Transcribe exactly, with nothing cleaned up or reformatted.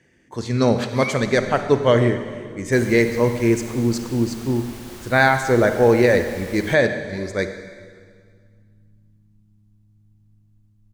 Because, you know, I'm not trying to get packed up out here. He says, yeah, it's okay, it's cool, it's cool, it's cool. So then I asked her, like, oh, yeah, you give head. And he was like,